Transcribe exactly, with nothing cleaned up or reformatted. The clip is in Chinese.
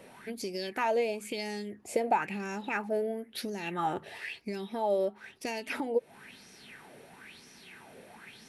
几个大类先先把它划分出来嘛，然后再通过